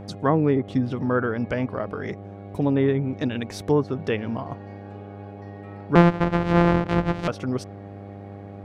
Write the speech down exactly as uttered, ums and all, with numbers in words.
is wrongly accused of murder and bank robbery, culminating in an explosive denouement. Western